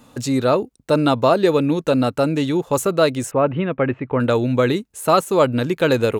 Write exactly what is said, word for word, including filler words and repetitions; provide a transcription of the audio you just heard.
ಬಾಜೀರಾವ್ ತನ್ನ ಬಾಲ್ಯವನ್ನು ತನ್ನ ತಂದೆಯು ಹೊಸದಾಗಿ ಸ್ವಾಧೀನಪಡಿಸಿಕೊಂಡ ಉಂಬಳಿ, ಸಾಸ್ವಾಡ್ನಲ್ಲಿ ಕಳೆದರು.